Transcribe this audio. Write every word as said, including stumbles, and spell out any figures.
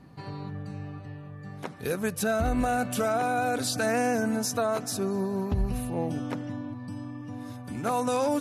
Every time I try to stand and start to fall, and all those